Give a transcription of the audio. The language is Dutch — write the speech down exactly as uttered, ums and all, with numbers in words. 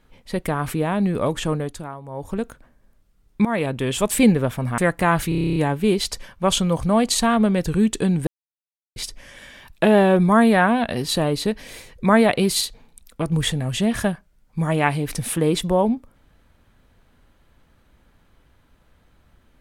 zei Cavia, nu ook zo neutraal mogelijk. Marja dus, wat vinden we van haar? Ver Cavia wist, was ze nog nooit samen met Ruud een geweest. Uh, Marja, zei ze, Marja is, wat moest ze nou zeggen? Marja heeft een vleesboom.